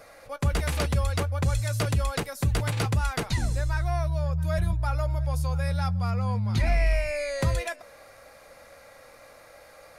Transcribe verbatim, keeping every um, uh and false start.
Porque soy yo, porque soy yo el que su cuenta paga. Demagogo, tú eres un palomo, esposo de la paloma. Yeah.